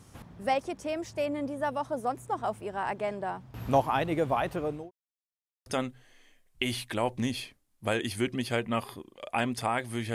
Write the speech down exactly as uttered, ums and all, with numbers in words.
Welche Themen stehen in dieser Woche sonst noch auf Ihrer Agenda? Noch einige weitere Not. Dann, ich glaube nicht, weil ich würde mich halt nach einem Tag, würde ich